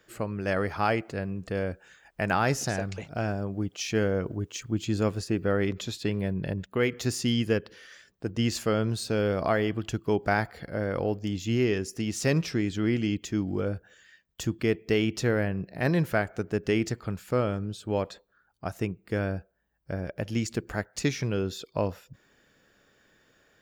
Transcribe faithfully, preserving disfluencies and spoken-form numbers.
from Larry Hite and uh, and I SAM, exactly. uh, which uh, which which is obviously very interesting and, and great to see that that these firms uh, are able to go back uh, all these years, these centuries really, to uh, to get data and and in fact that the data confirms what I think uh, uh, at least the practitioners of